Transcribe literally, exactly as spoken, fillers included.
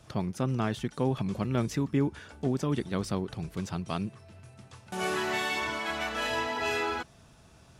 唐珍奶雪糕含菌量超標，澳洲亦有售同款產品。